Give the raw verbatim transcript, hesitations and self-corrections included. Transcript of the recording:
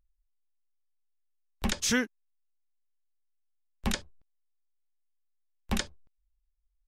吃